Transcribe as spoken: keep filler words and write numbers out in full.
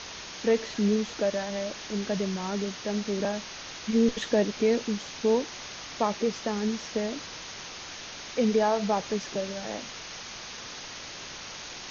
Tricks use कर रहा है, उनका दिमाग एकदम पूरा यूज़ करके उसको पाकिस्तान से इंडिया वापस कर रहा है।